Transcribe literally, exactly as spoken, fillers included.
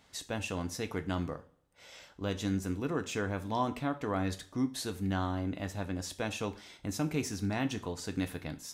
special and sacred number. Legends and literature have long characterized groups of nine as having a special, in some cases magical, significance.